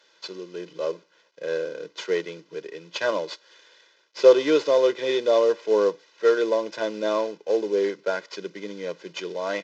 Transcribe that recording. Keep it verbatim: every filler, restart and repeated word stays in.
absolutely love uh, trading within channels. So the U S dollar, Canadian dollar, for a very long time now, all the way back to the beginning of July,